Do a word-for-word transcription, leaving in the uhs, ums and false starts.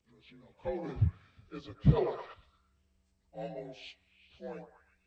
You know, COVID is a killer almost point